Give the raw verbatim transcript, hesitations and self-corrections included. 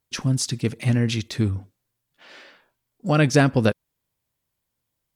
Which ones to give energy to? One example that